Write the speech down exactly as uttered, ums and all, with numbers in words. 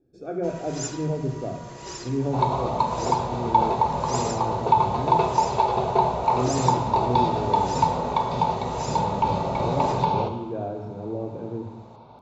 So I got, I just, let me hold this thought. Let me hold this thought. I love you guys, and I love every